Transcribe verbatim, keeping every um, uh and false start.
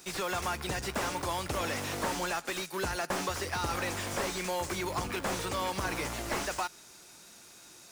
Hizo la máquina, chequeamos controles. Como en la película, las tumbas se abren. Seguimos vivos aunque el pulso no marque. Esta